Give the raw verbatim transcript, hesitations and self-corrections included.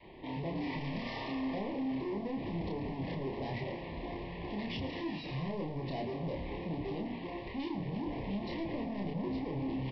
होता है। शक्तिशाली हो जाती है, लेकिन फिर भी पीछा करना नहीं छोड़ती।